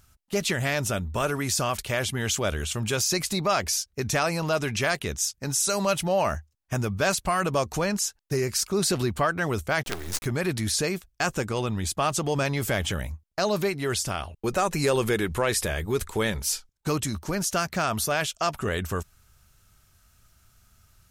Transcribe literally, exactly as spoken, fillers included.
Get your hands on buttery soft cashmere sweaters from just sixty bucks, Italian leather jackets, and so much more. And the best part about Quince, they exclusively partner with factories committed to safe, ethical, and responsible manufacturing. Elevate your style without the elevated price tag with Quince. Go to quince.com slash upgrade for